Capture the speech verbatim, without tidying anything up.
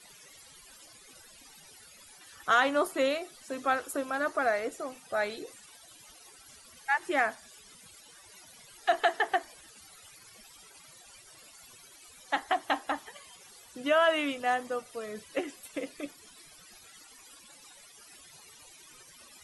Ay, no sé. Soy, pa soy mala para eso. ¿País? Francia. Yo adivinando, pues, este.